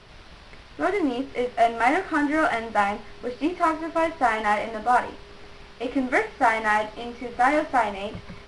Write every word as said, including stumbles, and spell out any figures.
Rhodonase is a mitochondrial enzyme which detoxifies cyanide in the body. It converts cyanide into thiocyanate